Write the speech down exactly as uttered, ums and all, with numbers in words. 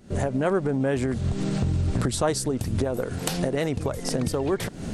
have never been measured precisely together at any place. And so we're